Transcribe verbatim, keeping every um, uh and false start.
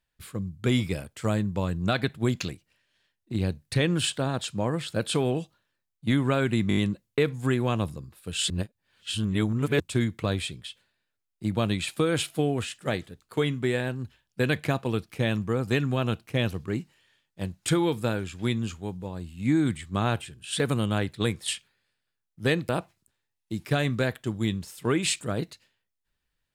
from Bega, trained by Nugget Wheatley. He had ten starts, Morris, that's all. You rode him in every one of them for two placings. He won his first four straight at Queanbeyan, then a couple at Canberra, then one at Canterbury, and two of those wins were by huge margins, seven and eight lengths. Then up, he came back to win three straight,